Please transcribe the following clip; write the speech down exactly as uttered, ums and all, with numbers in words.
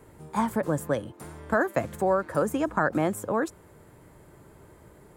effortlessly. Perfect for cozy apartments or